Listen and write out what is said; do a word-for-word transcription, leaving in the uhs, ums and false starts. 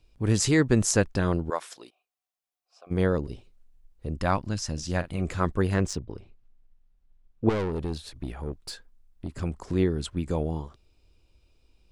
What has here been set down roughly, summarily, and doubtless as yet incomprehensibly, will, it is to be hoped, become clear as we go on.